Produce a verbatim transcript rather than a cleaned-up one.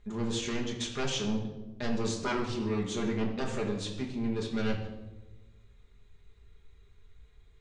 with a strange expression, and as though he were exerting an effort in speaking in this manner.